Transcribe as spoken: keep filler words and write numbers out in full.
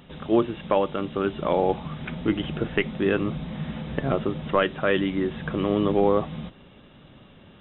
Großes baut, dann soll es auch wirklich perfekt werden. Ja, also zweiteiliges Kanonenrohr.